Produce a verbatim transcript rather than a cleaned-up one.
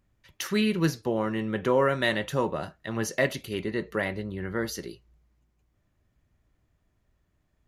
Tweed was born in Medora, Manitoba and was educated at Brandon University.